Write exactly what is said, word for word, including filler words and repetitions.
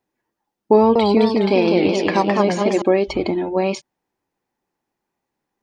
World Youth Day is commonly celebrated in the West.